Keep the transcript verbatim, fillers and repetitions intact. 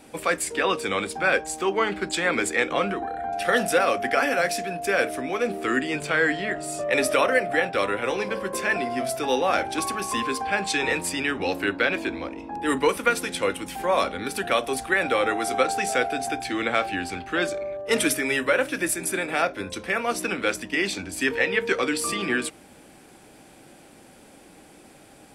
mummified skeleton on his bed, still wearing pajamas and underwear. Turns out, the guy had actually been dead for more than thirty entire years, and his daughter and granddaughter had only been pretending he was still alive just to receive his pension and senior welfare benefit money. They were both eventually charged with fraud, and Mister Gato's granddaughter was eventually sentenced to two and a half years in prison. Interestingly, right after this incident happened, Japan launched an investigation to see if any of their other seniors